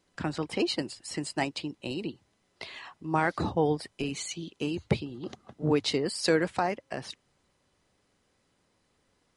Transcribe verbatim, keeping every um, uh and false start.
consultations since nineteen eighty. Mark holds a C A P, which is Certified